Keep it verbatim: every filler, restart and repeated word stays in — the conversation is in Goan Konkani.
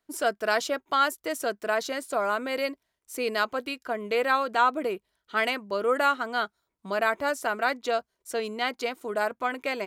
सतराशें पांच ते सतराशें सोळा मेरेन सेनापती खंडेराव दाभडे हाणें बरोडा हांगा मराठा साम्राज्य सैन्याचें फुडारपण केलें.